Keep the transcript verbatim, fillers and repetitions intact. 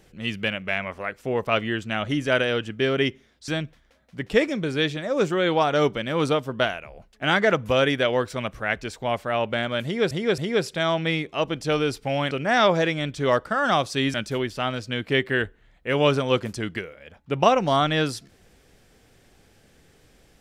He's been at Bama for like four or five years now. He's out of eligibility. So then the kicking position, it was really wide open. It was up for battle. And I got a buddy that works on the practice squad for Alabama, and he was he was he was telling me up until this point. So now heading into our current offseason, until we sign this new kicker, it wasn't looking too good. The bottom line is,